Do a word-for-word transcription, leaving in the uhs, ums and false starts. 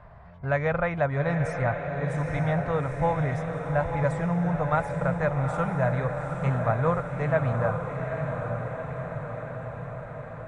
La guerra y la violencia, el sufrimiento de los pobres, la aspiración a un mundo más fraterno y solidario, el valor de la vida.